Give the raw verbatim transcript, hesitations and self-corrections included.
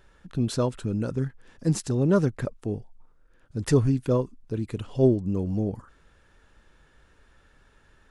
himself to another and still another cupful, until he felt that he could hold no more.